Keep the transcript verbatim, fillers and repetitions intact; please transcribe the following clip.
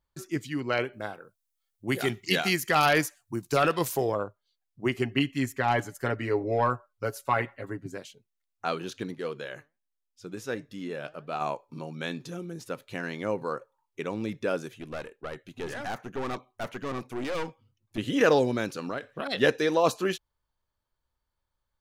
if you let it matter. We yeah, can beat yeah. these guys. We've done it before. We can beat these guys. It's going to be a war. Let's fight every possession. I was just going to go there. So this idea about momentum and stuff carrying over, it only does if you let it, right? Because yeah. after going up, after going up three oh, the Heat had all the momentum, right? Right. Yet they lost three.